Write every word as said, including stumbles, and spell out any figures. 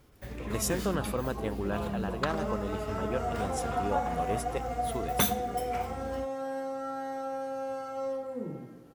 Presenta una forma triangular alargada con el eje mayor en el sentido noreste-sudeste.